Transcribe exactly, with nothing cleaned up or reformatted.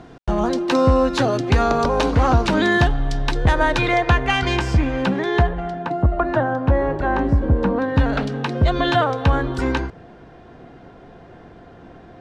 I want to chop your cock. Never did it back at me,